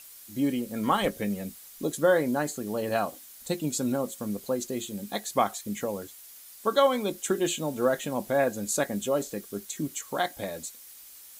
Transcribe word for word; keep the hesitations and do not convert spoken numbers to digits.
Beauty, in my opinion, looks very nicely laid out, taking some notes from the PlayStation and Xbox controllers, forgoing the traditional directional pads and second joystick for two trackpads.